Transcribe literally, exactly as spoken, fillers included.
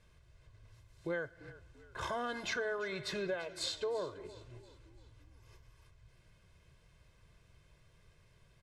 where, contrary to that story,